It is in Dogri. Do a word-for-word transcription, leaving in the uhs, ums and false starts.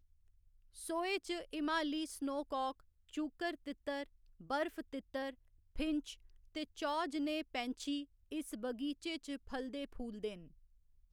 सोहे च हिमालयी स्नोकाक, चूकर तित्तर, बर्फ तित्तर, फिंच ते चौ जनेह् पैंछी इस बगीचे च फलदे फूलदे न।